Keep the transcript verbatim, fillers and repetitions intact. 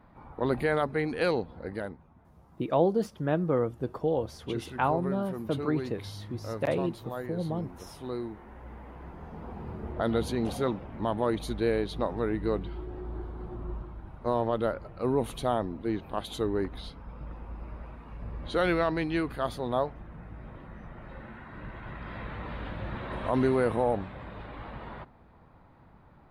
Well, again, I've been ill again. The oldest member of the course was Alma Fabritas, who stayed for four months. And, flu. and I think still my voice today is not very good. Oh, I've had a, a rough time these past two weeks. So anyway, I'm in Newcastle now. On my way home.